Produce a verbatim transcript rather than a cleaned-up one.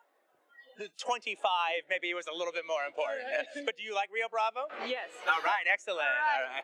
twenty-five, maybe it was a little bit more important. But do you like Rio Bravo? Yes. All right, excellent. All right. All right.